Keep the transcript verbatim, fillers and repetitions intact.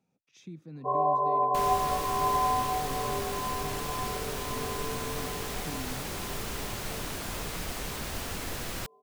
Chief in the Doomsday Device.